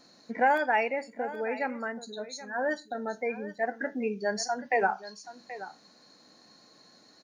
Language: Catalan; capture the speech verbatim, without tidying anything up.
L'entrada d'aire es redueix amb manxes accionades pel mateix intèrpret mitjançant pedals.